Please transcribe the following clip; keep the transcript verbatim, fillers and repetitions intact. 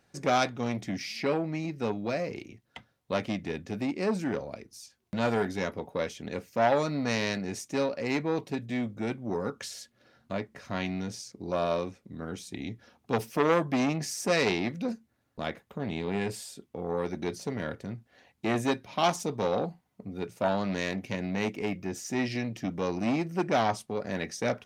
Is God going to show me the way like he did to the Israelites? Another example question. If fallen man is still able to do good works like kindness, love, mercy, before being saved, like Cornelius or the Good Samaritan, is it possible that fallen man can make a decision to believe the gospel and accept